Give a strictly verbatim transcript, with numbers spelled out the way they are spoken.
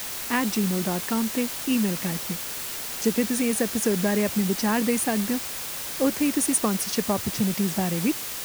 At Gmail dot ਕੌਮ ਤੇ email ਕਰਕੇ। ਜਿੱਥੇ ਤੁਸੀਂ ਇਸ ਐਪੀਸੋਡ ਬਾਰੇ ਆਪਣੇ ਵਿਚਾਰ ਦੇ ਸਕਦੇ ਹੋ, ਉੱਥੇ ਹੀ ਤੁਸੀਂ ਸਪਾਂਸਰਸ਼ਿਪ ਓਪਰਚੁਨਿਟੀਜ਼ ਬਾਰੇ ਵੀ